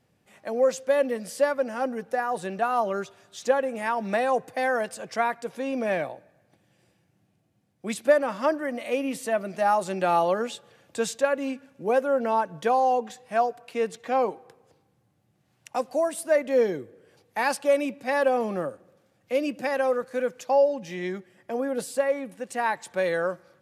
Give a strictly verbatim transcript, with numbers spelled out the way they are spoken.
And we're spending seven hundred thousand dollars studying how male parrots attract a female. We spent one hundred eighty-seven thousand dollars to study whether or not dogs help kids cope. Of course they do. Ask any pet owner. Any pet owner could have told you, and we would have saved the taxpayer